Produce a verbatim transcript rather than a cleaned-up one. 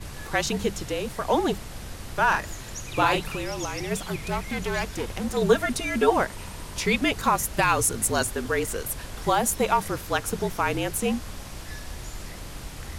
Impression kit today for only five. Buy clear aligners are doctor-directed and delivered to your door. Treatment costs thousands less than braces. Plus, they offer flexible financing